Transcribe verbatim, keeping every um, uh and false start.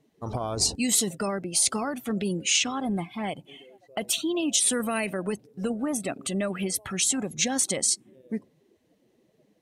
On pause. Yusuf Garbi, scarred from being shot in the head, a teenage survivor with the wisdom to know his pursuit of justice